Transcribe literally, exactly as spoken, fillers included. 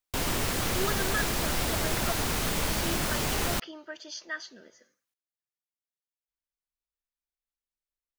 He was a master of the Republic, perceived by evoking British nationalism.